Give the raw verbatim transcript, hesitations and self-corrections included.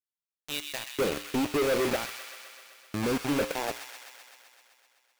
Keeping everybody, making the path